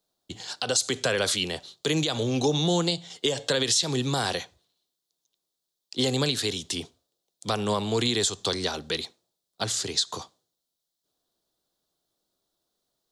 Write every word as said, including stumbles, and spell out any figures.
ad aspettare la fine. Prendiamo un gommone e attraversiamo il mare. Gli animali feriti vanno a morire sotto agli alberi, al fresco.